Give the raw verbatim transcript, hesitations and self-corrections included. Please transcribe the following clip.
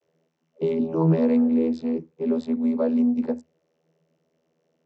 E il nome era inglese e lo seguiva all'indicazione.